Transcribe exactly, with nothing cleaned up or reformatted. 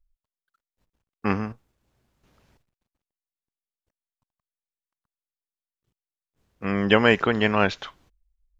Ujú. Mm, Yo me dedico en lleno a esto.